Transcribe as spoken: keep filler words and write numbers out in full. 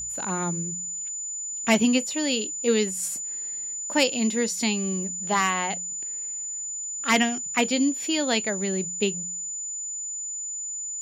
Um, I think it's really, it was quite interesting that I don't, I didn't feel like a really big